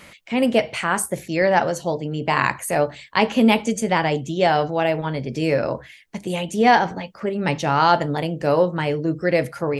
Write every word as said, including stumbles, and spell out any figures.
kind of get past the fear that was holding me back. So I connected to that idea of what I wanted to do. But the idea of like quitting my job and letting go of my lucrative career